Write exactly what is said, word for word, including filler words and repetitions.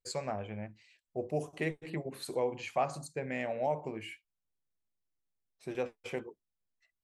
personagem, né? O porquê que o, o disfarce do Superman é um óculos, você já chegou.